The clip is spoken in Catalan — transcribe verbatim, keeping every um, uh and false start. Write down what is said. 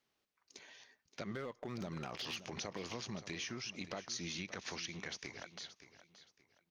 També va condemnar els responsables dels mateixos i va exigir que fossin castigats.